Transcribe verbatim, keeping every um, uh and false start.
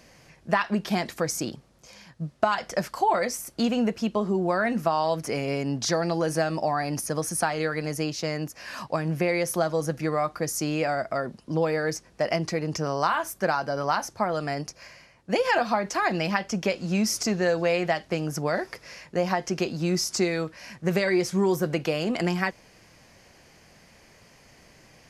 That we can't foresee. But, of course, even the people who were involved in journalism or in civil society organizations or in various levels of bureaucracy or, or lawyers that entered into the last Rada, the last parliament, they had a hard time. They had to get used to the way that things work. They had to get used to the various rules of the game, and they had